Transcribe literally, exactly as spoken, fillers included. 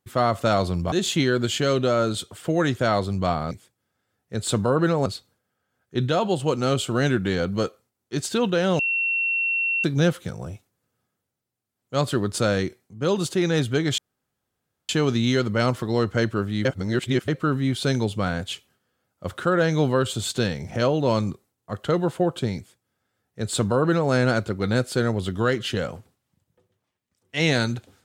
five thousand buys. This year, the show does forty thousand buys in suburban Atlanta. It doubles what No Surrender did, but it's still down significantly. Meltzer would say, billed as T N A's biggest show of the year, the Bound for Glory pay-per-view, pay-per-view singles match of Kurt Angle versus Sting, held on October fourteenth in suburban Atlanta at the Gwinnett Center, was a great show. And